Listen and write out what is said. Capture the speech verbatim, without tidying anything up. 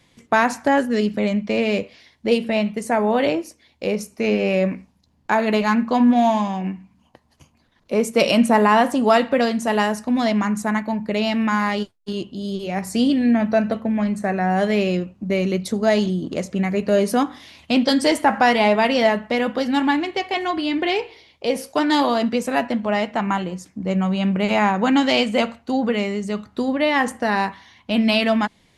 pastas de diferente, de diferentes sabores. Este, agregan como este, ensaladas igual, pero ensaladas como de manzana con crema y, y- y así, no tanto como ensalada de, de lechuga y espinaca y todo eso. Entonces está padre, hay variedad, pero pues normalmente acá en noviembre es cuando empieza la temporada de tamales, de noviembre a, bueno, desde octubre, desde octubre hasta enero más.